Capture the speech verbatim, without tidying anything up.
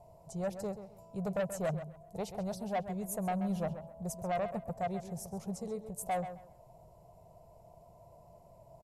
девушке и доброте. Речь, конечно же, о певице Манижа, бесповоротно покорившей слушателей, представив